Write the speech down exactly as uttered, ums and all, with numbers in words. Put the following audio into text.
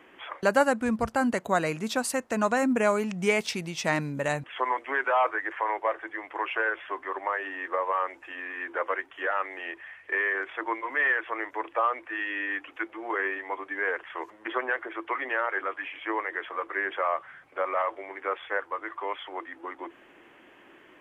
La data più importante qual è? Il diciassette novembre o il dieci dicembre? Sono due date che fanno parte di un processo che ormai va avanti da parecchi anni e secondo me sono importanti tutte e due in modo diverso. Bisogna anche sottolineare la decisione che è stata presa dalla comunità serba del Kosovo di boicottare